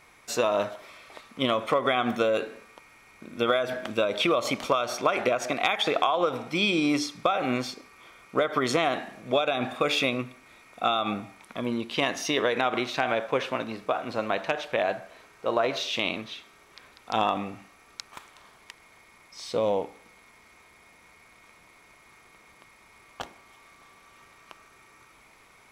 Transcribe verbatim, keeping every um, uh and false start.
Uh, you know, programmed the the, Ras the Q L C Plus light desk, and actually all of these buttons represent what I'm pushing. Um, I mean, you can't see it right now, but each time I push one of these buttons on my touchpad, the lights change. Um, so